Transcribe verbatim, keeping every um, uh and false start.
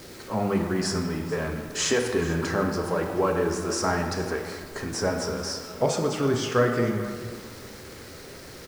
only recently been shifted in terms of like what is the scientific consensus. Also, what's really striking